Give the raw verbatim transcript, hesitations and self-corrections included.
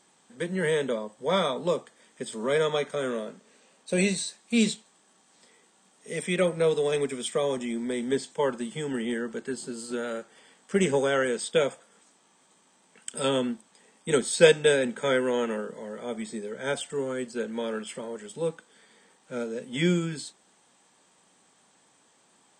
bitten your hand off. Wow, look, it's right on my Chiron. So he's, he's, if you don't know the language of astrology, you may miss part of the humor here, but this is uh, pretty hilarious stuff. Um, you know, Sedna and Chiron are, are obviously they're asteroids that modern astrologers look, uh, that use.